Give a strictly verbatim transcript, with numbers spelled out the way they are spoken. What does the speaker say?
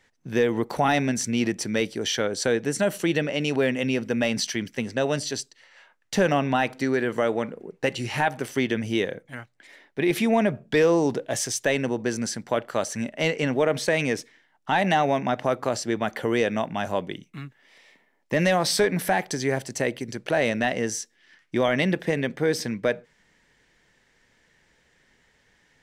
the requirements needed to make your show. So there's no freedom anywhere in any of the mainstream things. No one's just turn on mic, do whatever I want, that you have the freedom here. Yeah. But if you want to build a sustainable business in podcasting, and, and what I'm saying is, I now want my podcast to be my career, not my hobby. Mm. Then there are certain factors you have to take into play, and that is you are an independent person, but